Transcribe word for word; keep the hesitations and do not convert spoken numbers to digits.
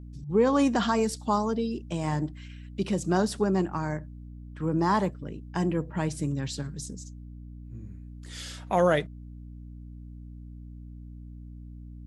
really the highest quality, and because most women are dramatically underpricing their services. All right.